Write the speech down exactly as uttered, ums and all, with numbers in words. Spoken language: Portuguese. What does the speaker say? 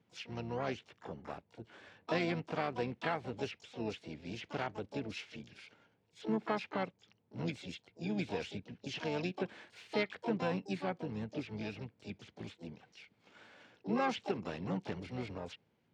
manuais de combate, a entrada em casa das pessoas civis para abater os filhos. Isso não faz parte, não existe. E o exército israelita segue também exatamente os mesmos tipos de procedimentos. Nós também não temos nos nossos